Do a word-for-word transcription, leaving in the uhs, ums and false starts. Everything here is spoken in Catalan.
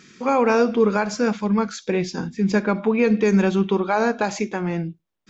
La pròrroga haurà d'atorgar-se de forma expressa, sense que pugui entendre's atorgada tàcitament.